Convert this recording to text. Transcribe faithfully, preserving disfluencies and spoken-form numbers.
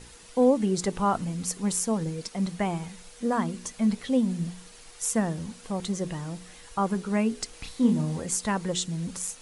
All these departments were solid and bare, light and clean. So, thought Isabel, are the great penal establishments.